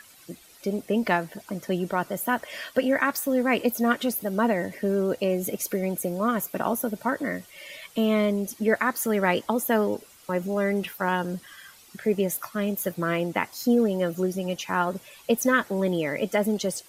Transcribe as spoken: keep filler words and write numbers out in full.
didn't think of until you brought this up. But you're absolutely right. It's not just the mother who is experiencing loss, but also the partner. And you're absolutely right. Also, I've learned from previous clients of mine that healing of losing a child, it's not linear. It doesn't just